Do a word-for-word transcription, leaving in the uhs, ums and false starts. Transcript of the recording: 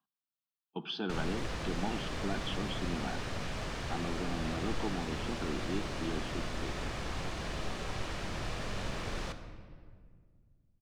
Observaré que molts plats són similars, amb el denominador comú del sofregit i el substitut.